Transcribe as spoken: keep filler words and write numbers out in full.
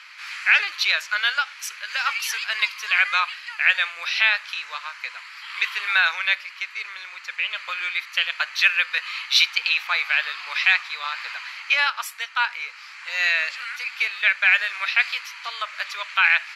على الجهاز. أنا لا أقصد أنك تلعبها على محاكي وهكذا، مثل ما هناك الكثير من المتابعين يقولوا لي في التعليقات جرب جي تي اي خمسة على المحاكي وهكذا. يا أصدقائي تلك اللعبة على المحاكي تتطلب أتوقع